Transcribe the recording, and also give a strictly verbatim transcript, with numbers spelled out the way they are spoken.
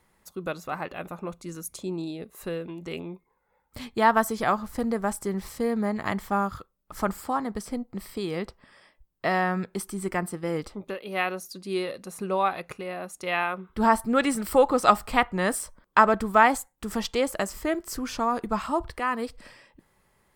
drüber. Das war halt einfach noch dieses Teenie-Film-Ding. Ja, was ich auch finde, was den Filmen einfach von vorne bis hinten fehlt, ähm, ist diese ganze Welt. Ja, dass du dir das Lore erklärst, ja. Du hast nur diesen Fokus auf Katniss, aber du weißt, du verstehst als Filmzuschauer überhaupt gar nicht,